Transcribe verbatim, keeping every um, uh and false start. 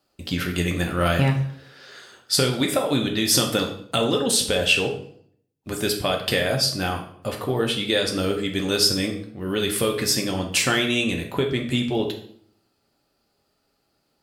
Thank you for getting that right. Yeah. So we thought we would do something a little special with this podcast. Now, of course, you guys know if you've been listening, we're really focusing on training and equipping people